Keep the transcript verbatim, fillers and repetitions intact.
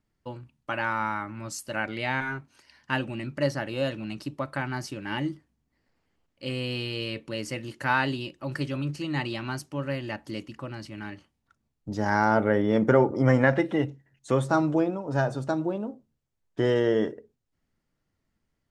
para mostrarle a algún empresario de algún equipo acá nacional. Eh, puede ser el Cali, aunque yo me inclinaría más por el Atlético Nacional. Ya, re bien, pero imagínate que sos tan bueno, o sea, sos tan bueno que